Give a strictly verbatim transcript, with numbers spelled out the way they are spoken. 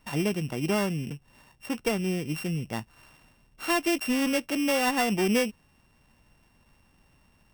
알려준다. 이런 속담이 있습니다. 하드 즈음에 끝내야 할 모는